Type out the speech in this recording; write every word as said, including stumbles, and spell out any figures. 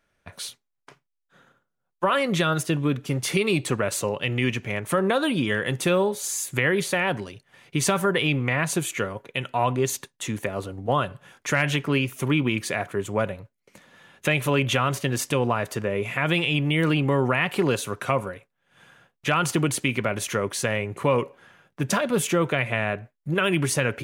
Brian Johnston would continue to wrestle in New Japan for another year until, very sadly, he suffered a massive stroke in August two thousand one, tragically three weeks after his wedding. Thankfully, Johnston is still alive today, having a nearly miraculous recovery. Johnston would speak about his stroke, saying, quote, "The type of stroke I had, ninety percent of